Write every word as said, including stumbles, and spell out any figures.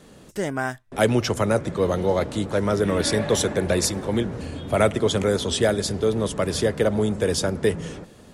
tema. Hay mucho fanático de Van Gogh aquí, hay más de novecientos setenta y cinco mil fanáticos en redes sociales, entonces nos parecía que era muy interesante